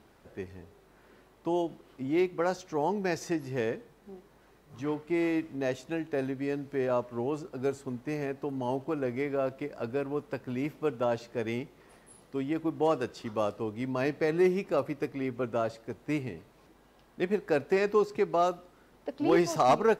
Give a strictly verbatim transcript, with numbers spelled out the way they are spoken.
पे हैं। तो ये एक बड़ा स्ट्रॉन्ग मैसेज है जो कि नेशनल टेलीविज़न पे आप रोज़ अगर सुनते हैं तो माओ को लगेगा कि अगर वो तकलीफ़ बर्दाश्त करें तो ये कोई बहुत अच्छी बात होगी। माएँ पहले ही काफ़ी तकलीफ़ बर्दाश्त करती हैं, नहीं फिर करते हैं तो उसके बाद वो हिसाब रख